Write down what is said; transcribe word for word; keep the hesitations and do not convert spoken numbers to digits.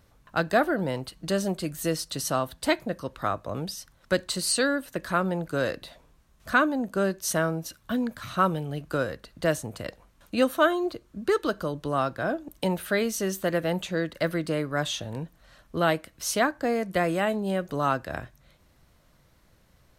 A government doesn't exist to solve technical problems, but to serve the common good. Common good sounds uncommonly good, doesn't it? You'll find biblical blaga in phrases that have entered everyday Russian, like «всякое даяние блага».